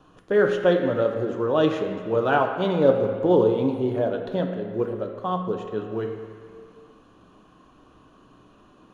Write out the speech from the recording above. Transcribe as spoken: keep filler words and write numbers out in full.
fair statement of his relations without any of the bullying he had attempted would have accomplished his wish.